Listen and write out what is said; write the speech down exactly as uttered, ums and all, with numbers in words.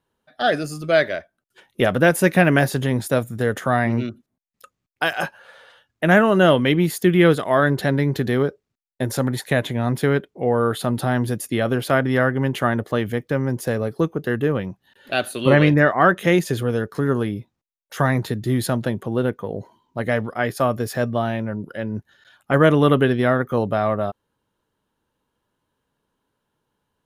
all right, this is the bad guy. Yeah, but that's the kind of messaging stuff that they're trying. Mm-hmm. I, and I don't know, maybe studios are intending to do it and somebody's catching on to it, or sometimes it's the other side of the argument trying to play victim and say, like, look what they're doing. Absolutely. But I mean, there are cases where they're clearly trying to do something political. Like I, I saw this headline and, and I read a little bit of the article about uh,